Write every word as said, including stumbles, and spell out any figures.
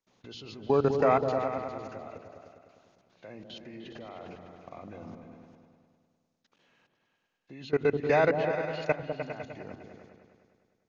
This is the word of God. God. Thanks be to God. Amen. These are the beatitudes.